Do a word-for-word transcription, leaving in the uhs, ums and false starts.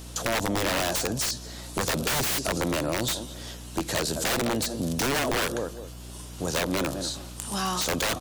twelve amino acids with a base of the minerals, because vitamins do not work without minerals. Wow. So